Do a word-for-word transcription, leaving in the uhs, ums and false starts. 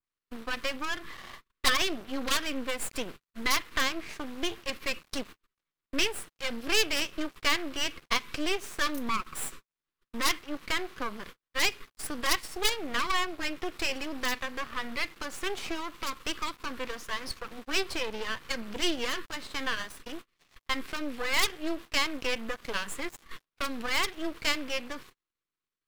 whatever time you are investing, that time should be effective. Means every day you can get at least some marks that you can cover, right? So that's why now I am going to tell you that are the one hundred percent sure topic of computer science, from which area every year question are asking, and from where you can get the classes, from where you can get the